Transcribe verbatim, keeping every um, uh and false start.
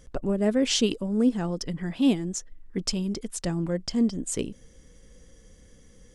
but whatever she only held in her hands retained its downward tendency.